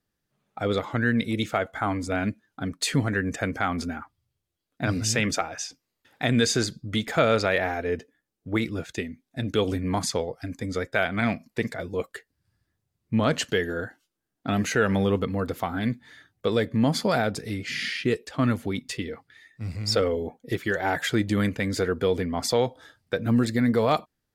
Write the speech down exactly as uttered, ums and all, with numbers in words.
I was one hundred eighty-five pounds then. I'm two hundred ten pounds now. And I'm mm-hmm. the same size. And this is because I added weightlifting and building muscle and things like that. And I don't think I look much bigger. And I'm sure I'm a little bit more defined. But like muscle adds a shit ton of weight to you. Mm-hmm. So if you're actually doing things that are building muscle, that number is going to go up.